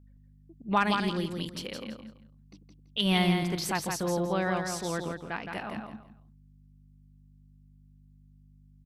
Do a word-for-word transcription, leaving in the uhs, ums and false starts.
why don't you leave me too? And the disciples said, well, where else, Lord, would I go?